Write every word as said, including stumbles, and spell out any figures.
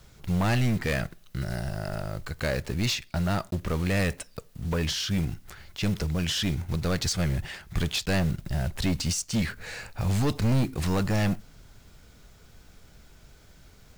Маленькая э, какая-то вещь, она управляет большим, чем-то большим. Вот давайте с вами прочитаем э, третий стих. Вот мы влагаем